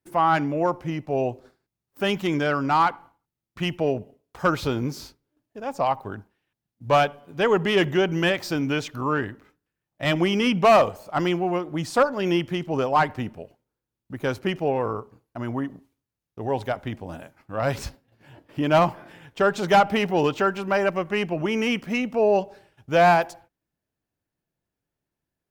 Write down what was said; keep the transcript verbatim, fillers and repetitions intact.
find more people thinking they're not people persons. Yeah, that's awkward. But there would be a good mix in this group. And we need both. I mean, we certainly need people that like people, because people are, I mean, we, the world's got people in it, right? You know, church has got people. The church is made up of people. We need people that